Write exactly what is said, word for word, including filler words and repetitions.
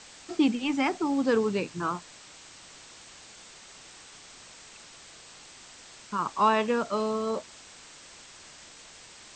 Series है तो वो जरूर देखना। हाँ और